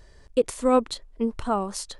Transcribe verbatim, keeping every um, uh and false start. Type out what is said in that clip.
It throbbed and passed.